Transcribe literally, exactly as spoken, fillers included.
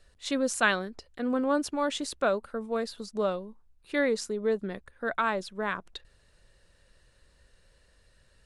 She was silent, and when once more she spoke, her voice was low, curiously rhythmic, her eyes rapt.